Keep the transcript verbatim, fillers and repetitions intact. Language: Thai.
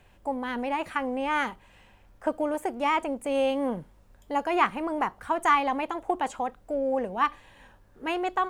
กูมาไม่ได้ครั้งเนี้ยคือกูรู้สึกแย่จริงๆแล้วก็อยากให้มึงแบบเข้าใจแล้วไม่ต้องพูดประชดกูหรือว่าไม่ไม่ต้อง